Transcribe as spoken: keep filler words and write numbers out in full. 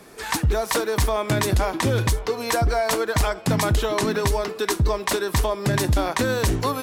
Just to the farm anyhow. Yeah. Who be that guy with the act amateur, with the one to the come to the farm anyhow? Yeah. Who be